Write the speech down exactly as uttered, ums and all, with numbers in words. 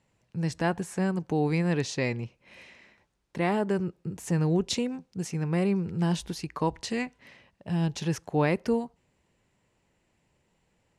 нещата са наполовина решени. Трябва да се научим да си намерим нашето си копче, а, чрез което